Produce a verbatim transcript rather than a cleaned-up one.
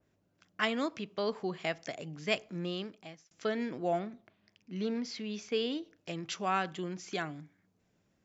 I know people who have the exact name as Fann Wong Lim Swee Say and Chua Joon Siang